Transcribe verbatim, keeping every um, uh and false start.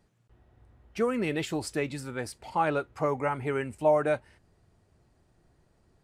During the initial stages of this pilot program here in Florida,